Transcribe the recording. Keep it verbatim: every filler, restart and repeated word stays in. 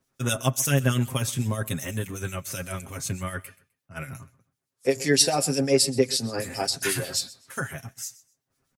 the upside down question mark and ended with an upside down question mark. I don't know. If you're south of the Mason-Dixon line, possibly yes. Perhaps.